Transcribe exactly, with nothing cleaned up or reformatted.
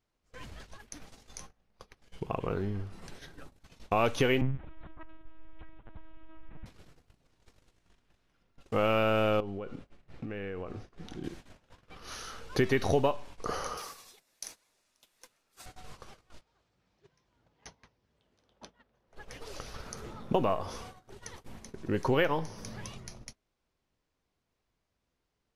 Ah bah oui. Ah Kirin. Euh ouais. Mais voilà. T'étais trop bas. Bon bah. Je vais courir hein.